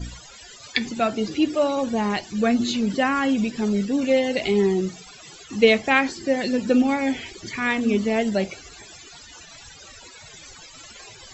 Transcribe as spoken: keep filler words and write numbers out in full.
It's about these people that once you die, you become rebooted, and they're faster. The, the more time you're dead, like,